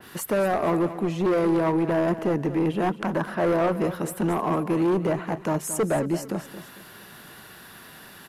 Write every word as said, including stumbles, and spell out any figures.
استوى آگرکوژی یا ولایت دبیجه قد خیا و خستنا آگری ده حتی سبع بیستو